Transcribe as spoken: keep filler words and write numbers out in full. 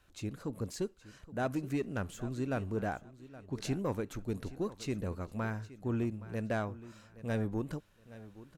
chiến không cần sức đã vĩnh viễn nằm xuống dưới làn mưa đạn. Cuộc chiến bảo vệ chủ quyền Tổ quốc trên đèo Gạc Ma, Cô Linh, Landau ngày mười bốn tháng